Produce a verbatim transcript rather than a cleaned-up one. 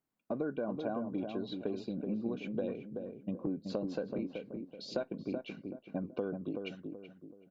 Other downtown beaches facing English Bay include Sunset Beach, Second Beach, and Third Beach.